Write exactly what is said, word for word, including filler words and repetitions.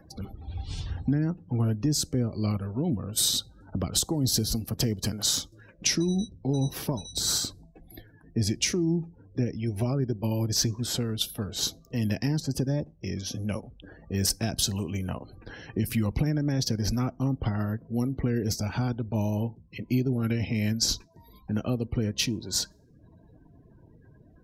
Now, I'm going to dispel a lot of rumors about the scoring system for table tennis. True or false? Is it true that you volley the ball to see who serves first? And the answer to that is no. It's absolutely no. If you are playing a match that is not umpired, one player is to hide the ball in either one of their hands and the other player chooses.